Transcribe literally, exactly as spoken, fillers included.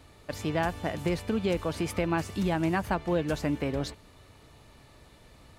biodiversidad, destruye ecosistemas y amenaza pueblos enteros.